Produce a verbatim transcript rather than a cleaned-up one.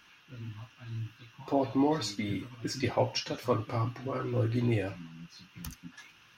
Port Moresby ist die Hauptstadt von Papua-Neuguinea.